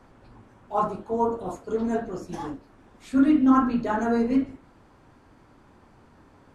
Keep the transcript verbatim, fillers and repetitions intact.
of the Code of Criminal Procedure. Should it not be done away with?